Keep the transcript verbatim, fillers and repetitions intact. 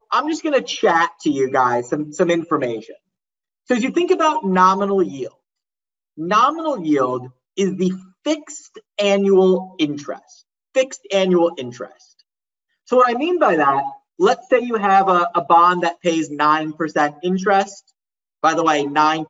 I'm just going to chat to you guys some, some information. So as you think about nominal yield, nominal yield is the fixed annual interest, fixed annual interest. So what I mean by that, let's say you have a, a bond that pays nine percent interest. By the way, nine